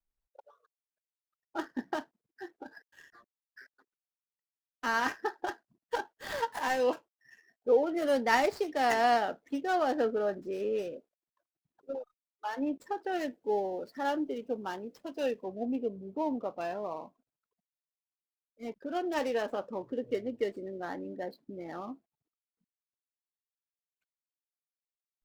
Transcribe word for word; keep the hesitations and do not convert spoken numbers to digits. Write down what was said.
아. 아유. 오늘은 날씨가 비가 와서 그런지 좀 많이 처져 있고 사람들이 좀 많이 처져 있고 몸이 좀 무거운가 봐요. 예, 그런 날이라서 더 그렇게 느껴지는 거 아닌가 싶네요.